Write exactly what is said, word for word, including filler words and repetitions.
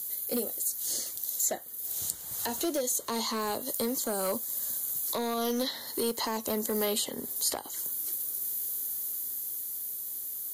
Anyways, so after this, I have info on the pack information stuff.